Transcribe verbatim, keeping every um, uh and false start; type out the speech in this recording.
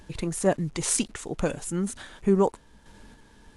certain deceitful persons who look